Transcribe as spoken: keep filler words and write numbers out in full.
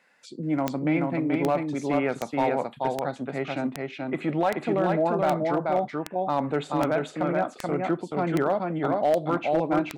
You know, the main you know, thing we'd love to see as a follow-up to this presentation. If you'd like if to learn like more, to learn about, more Drupal, about Drupal, um, there's some um, events coming up. So DrupalCon Europe, Europe, all virtual events